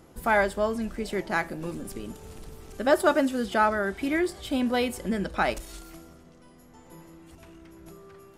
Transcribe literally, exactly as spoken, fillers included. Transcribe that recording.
fire as well as increase your attack and movement speed. The best weapons for this job are repeaters, chain blades, and then the pike.